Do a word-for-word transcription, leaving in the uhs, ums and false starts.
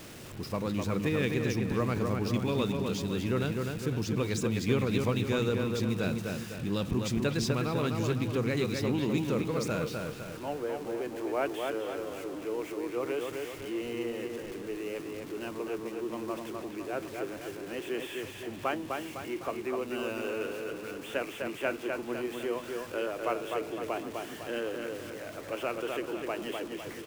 Us parla Lluís Arter, aquest és un programa que fa possible la Diputació de Girona, fent possible aquesta emissió radiofònica de proximitat. I la proximitat és setmanal amb en Josep Víctor Gaya, que saludo. Víctor, com estàs? Molt bé, molt ben trobats, seguidors, seguidores, i també donem la benvinguda al nostre convidat, que a més és company, i com diuen certs mitjans de comunicació, a part de ser company, a pesar de ser company, és amic.